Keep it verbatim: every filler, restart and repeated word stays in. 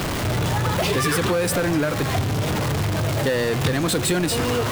Que sí se puede estar en el arte. Que tenemos opciones.